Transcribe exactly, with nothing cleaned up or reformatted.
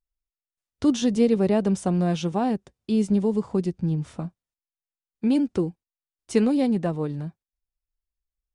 Тут же дерево рядом со мной оживает, и из него выходит нимфа. Минту. Тяну я недовольно.